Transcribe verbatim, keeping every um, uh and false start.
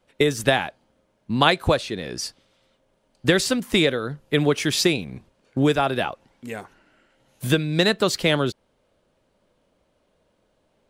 is that my question is, there's some theater in what you're seeing, without a doubt. Yeah. The minute those cameras